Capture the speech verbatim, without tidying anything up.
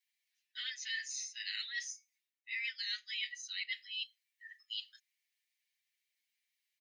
Helen says, said Alice, very loudly and decidedly, and the Queen was